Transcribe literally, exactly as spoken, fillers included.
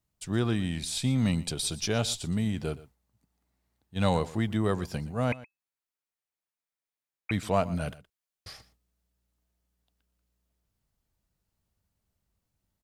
it's really seeming to suggest to me that, you know, if we do everything right, we flatten that.